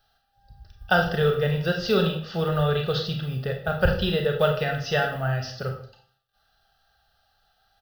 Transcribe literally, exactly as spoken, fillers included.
Altre organizzazioni furono ricostituite a partire da qualche anziano maestro.